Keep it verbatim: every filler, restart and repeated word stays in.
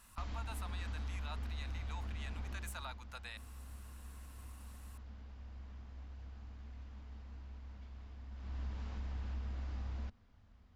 ಹಬ್ಬದ ಸಮಯದಲ್ಲಿ ರಾತ್ರಿಯಲ್ಲಿ ಲೋಹ್ರಿಯನ್ನು ವಿತರಿಸಲಾಗುತ್ತದೆ.